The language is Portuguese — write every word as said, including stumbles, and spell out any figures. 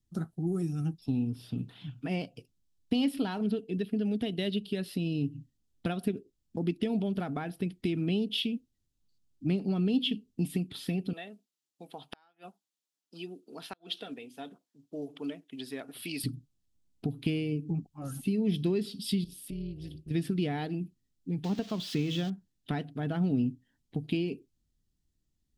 outra coisa, né? Sim, sim. É, tem esse lado, mas eu, eu defendo muito a ideia de que, assim, para você obter um bom trabalho, você tem que ter mente, men- uma mente em cem por cento, né? Confortável, e o- a saúde também, sabe? O corpo, né? Quer dizer, o físico. Porque Concordo. se os dois se, se desvencilharem, não importa qual seja, vai, vai dar ruim. Porque